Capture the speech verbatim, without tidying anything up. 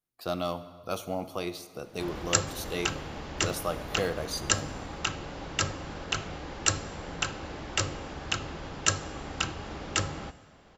Because I know that's one place that they would love to stay. That's like paradise to them.